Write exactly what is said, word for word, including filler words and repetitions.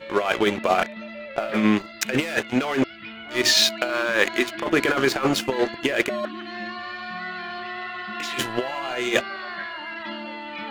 right wing back. Um, and yeah, Norrin is uh, is probably going to have his hands full yet again. This is why